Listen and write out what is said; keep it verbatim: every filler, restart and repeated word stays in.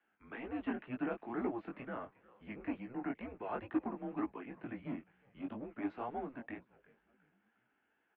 மேனேஜருக்கு எதிராக குரலை ஒசத்தினா எங்க என்னோட டீம் பாதிக்கப்படுமோங்கிற பயத்திலேயே எதுவும் பேசாம வந்துட்டேன்.